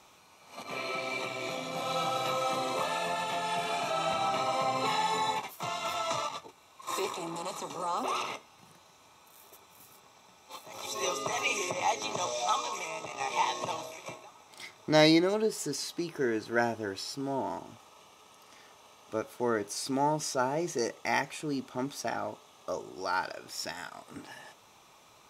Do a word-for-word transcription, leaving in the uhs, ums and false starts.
Fifteen minutes of rock. Now you notice the speaker is rather small, but for its small size, it actually pumps out a lot of sound.